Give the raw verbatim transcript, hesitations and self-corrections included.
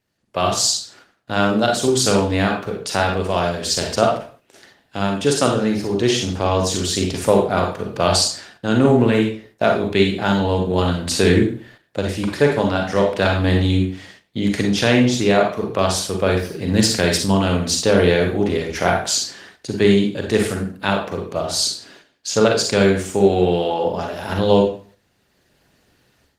bus. Um, that's also on the output tab of I O setup. Um, just underneath audition paths, you'll see default output bus. Now normally that would be analog one and two, but if you click on that drop down menu, you can change the output bus for both, in this case, mono and stereo audio tracks to be a different output bus. So let's go for uh, analog